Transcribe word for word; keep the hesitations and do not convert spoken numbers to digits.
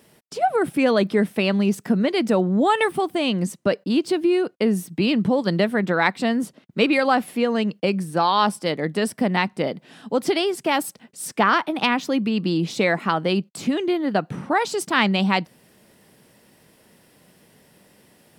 Do you ever feel like your family's committed to wonderful things, but each of you is being pulled in different directions? Maybe you're left feeling exhausted or disconnected. Well, today's guests, Scott and Ashley Beebe, share how they tuned into the precious time they had